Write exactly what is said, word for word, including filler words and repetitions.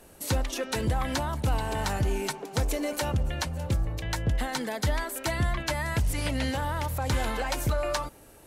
Sweat dripping down my body, wetting it up, and I just can't get enough of you. Lights slow.